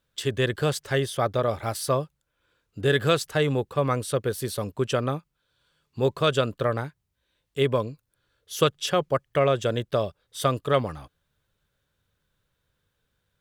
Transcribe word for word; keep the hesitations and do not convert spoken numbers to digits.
ଛି ଦୀର୍ଘସ୍ଥାୟୀ ସ୍ୱାଦର ହ୍ରାସ, ଦୀର୍ଘସ୍ଥାୟୀ ମୁଖ ମାଂସପେଶୀ ସଙ୍କୁଞ୍ଚନ, ମୁଖ ଯନ୍ତ୍ରଣା ଏବଂ ସ୍ୱଚ୍ଛପଟ୍ଟଳ ଜନିତ ସଂକ୍ରମଣ ।